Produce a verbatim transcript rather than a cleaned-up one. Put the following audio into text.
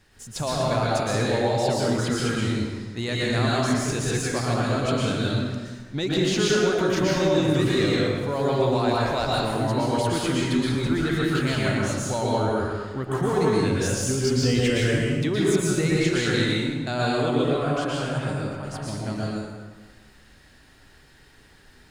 to talk about today, while also researching the economic statistics behind a bunch of them, making sure that we're controlling the video for all of the live platforms while we're switching between three different cameras while we're recording this. Doing some day trading. Doing some day trading. Uh, a little bit of price point on that.